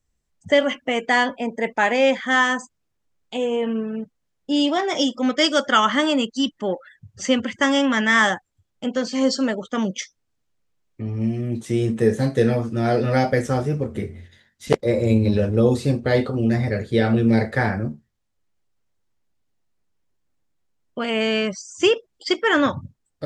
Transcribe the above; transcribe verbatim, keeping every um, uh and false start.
se respetan entre parejas, em, y bueno, y como te digo, trabajan en equipo, siempre están en manada. Entonces eso me gusta mucho. Mm, sí, interesante, no, no, no lo había pensado así porque sí, e- en los lobos siempre hay como una jerarquía muy marcada, ¿no? Pues sí, sí, pero no.